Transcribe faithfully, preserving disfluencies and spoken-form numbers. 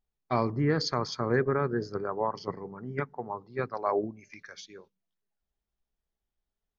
El dia se'l celebra des de llavors a Romania com el dia de la unificació.